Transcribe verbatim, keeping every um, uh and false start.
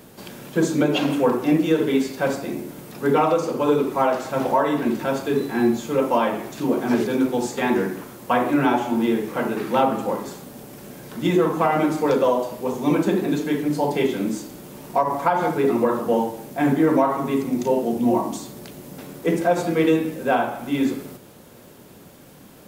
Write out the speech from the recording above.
to submit them for India-based testing, regardless of whether the products have already been tested and certified to an identical standard by internationally accredited laboratories. These requirements were developed with limited industry consultations, are practically unworkable, and veer markedly from global norms. It's estimated that these